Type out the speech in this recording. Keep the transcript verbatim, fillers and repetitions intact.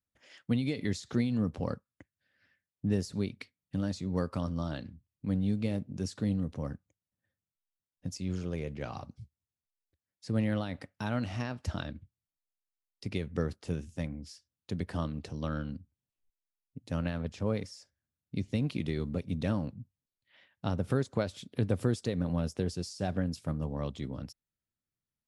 When you get your screen report this week, unless you work online, when you get the screen report, it's usually a job. So when you're like, I don't have time to give birth to the things, to become, to learn, you don't have a choice. You think you do, but you don't. Uh, the first question, the first statement was, there's a severance from the world you once.